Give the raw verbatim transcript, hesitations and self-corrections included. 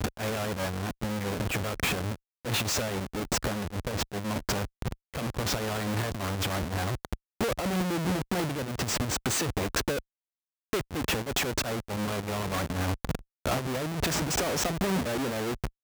A I then in your introduction. As you say, it's kind of impossible not to come across A I in headlines right now. Well, I mean, we'll maybe get into some specifics, but big picture, what's your take on where we are right now? Are we aiming just at the start of something? Uh, you know,